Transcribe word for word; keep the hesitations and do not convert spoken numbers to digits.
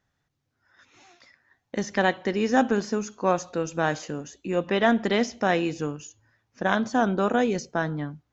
Es caracteritza pels seus costos baixos i opera en tres països: França, Andorra i Espanya.